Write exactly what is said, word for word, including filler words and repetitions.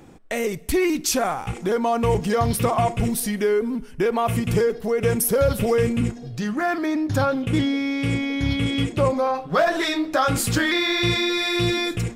Hey teacher, them a no gangster a pussy them. Them a fi take away themself when the Remington beat on a Wellington Street.